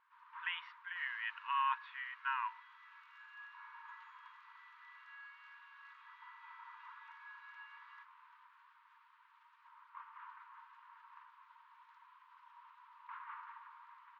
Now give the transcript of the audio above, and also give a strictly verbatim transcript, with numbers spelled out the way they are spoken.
Place blue in R two now.